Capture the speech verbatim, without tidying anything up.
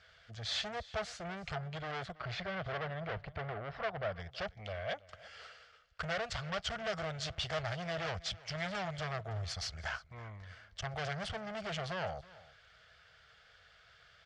이제 시내버스는 경기도에서 그 시간에 돌아다니는 게 없기 때문에 오후라고 봐야 되겠죠? 네. 그날은 장마철이라 그런지 비가 많이 내려 집중해서 운전하고 있었습니다. 음. 정거장에 손님이 계셔서